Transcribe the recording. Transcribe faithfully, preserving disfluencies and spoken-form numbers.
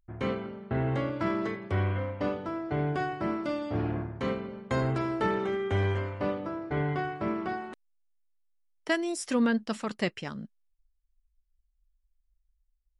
Ten instrument to fortepian.